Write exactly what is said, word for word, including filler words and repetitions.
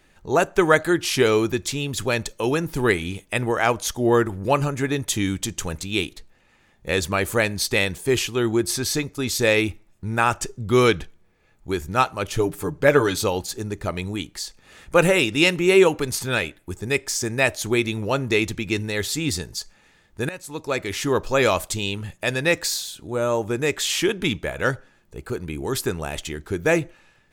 Let the record show the teams went oh and three and were outscored one hundred two to twenty-eight. As my friend Stan Fischler would succinctly say, not good, with not much hope for better results in the coming weeks. But hey, the N B A opens tonight, with the Knicks and Nets waiting one day to begin their seasons. The Nets look like a sure playoff team, and the Knicks, well, the Knicks should be better. They couldn't be worse than last year, could they?